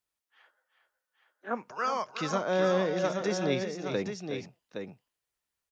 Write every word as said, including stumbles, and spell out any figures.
Camp Rock, is that, uh, is that a Disney, Disney thing? Disney thing.